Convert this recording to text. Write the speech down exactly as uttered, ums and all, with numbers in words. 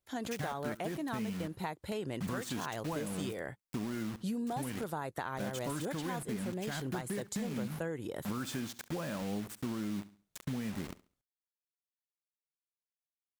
one hundred dollars economic impact payment per child this year. You must twenty. Provide the I R S your child's information by September thirtieth. Verses twelve through twenty.